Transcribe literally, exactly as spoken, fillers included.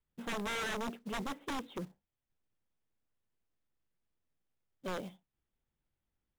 fazer algum tipo de exercício. É.